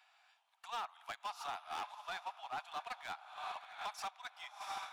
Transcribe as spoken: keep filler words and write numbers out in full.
Claro, ele vai passar, a água não vai evaporar de lá para cá. Passa por aqui.